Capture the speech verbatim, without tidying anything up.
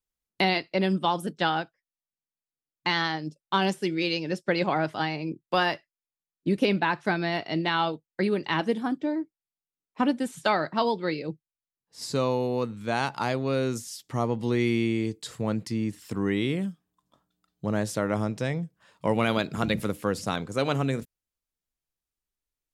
and it, it involves a duck. And honestly, reading it is pretty horrifying, but you came back from it, and now are you an avid hunter? How did this start? How old were you? So that I was probably twenty-three when I started hunting, or when I went hunting for the first time, because I went hunting